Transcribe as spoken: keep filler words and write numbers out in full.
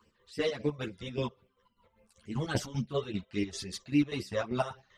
se haya convertido en un asunto del que se escribe y se habla